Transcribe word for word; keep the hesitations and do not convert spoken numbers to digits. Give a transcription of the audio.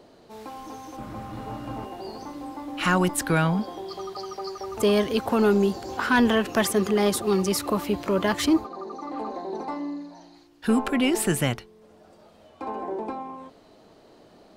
How it's grown? Their economy one hundred percent lies on this coffee production. Who produces it?